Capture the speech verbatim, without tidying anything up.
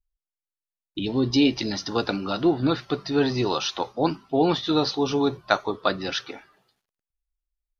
Его деятельность в этом году вновь подтвердила, что он полностью заслуживает такой поддержки.